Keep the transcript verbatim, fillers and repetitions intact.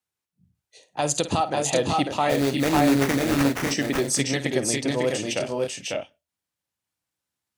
As department head, he pioneered many new and contributed significantly to the literature.